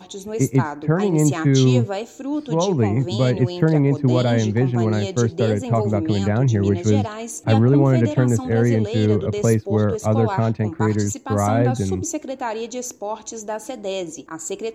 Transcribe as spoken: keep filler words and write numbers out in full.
no estado. A iniciativa é fruto de convênio entre a Codengi, Companhia de Desenvolvimento de Minas Gerais, e a Confederação Brasileira do Desporto Escolar, com participação da Subsecretaria de Esportes da CEDESE. A Secretaria